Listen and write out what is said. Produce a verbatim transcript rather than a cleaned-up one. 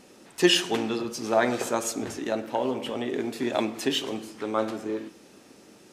Tischrunde sozusagen. Ich saß mit Jan Paul und Johnny irgendwie am Tisch und dann meinten sie,